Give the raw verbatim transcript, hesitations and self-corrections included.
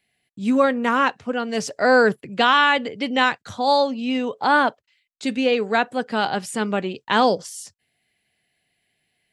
You are not put on this earth. God did not call you up to be a replica of somebody else.